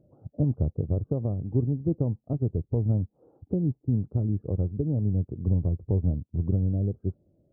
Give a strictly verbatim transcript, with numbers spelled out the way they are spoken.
M K T Warszawa, Górnik Bytom, A Z S Poznań, Tenis Team Kalisz oraz Beniaminek Grunwald Poznań w gronie najlepszych